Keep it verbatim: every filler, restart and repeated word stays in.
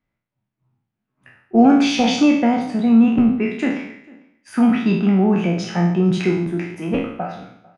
Үүнд шашны байр суурийг нийгэмд бэхжүүлэх, сүм хийдийн үйл ажиллагаанд дэмжлэг үзүүлэх зэрэг болно.